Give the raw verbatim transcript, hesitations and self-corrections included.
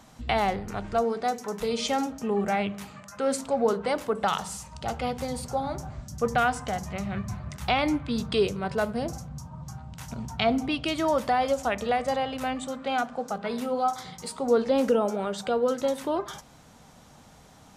L मतलब होता है पोटेशियम क्लोराइड, तो इसको बोलते हैं पोटास। क्या कहते हैं इसको हम? पोटास कहते हैं। एन पी के मतलब है, एन पी के जो होता है, जो फर्टिलाइज़र एलिमेंट्स होते हैं, आपको पता ही होगा, इसको बोलते हैं ग्रोमोर्स। क्या बोलते हैं इसको?